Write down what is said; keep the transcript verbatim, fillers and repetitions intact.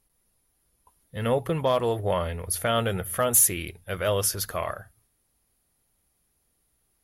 An open bottle of wine was found in the front seat of Ellis's car.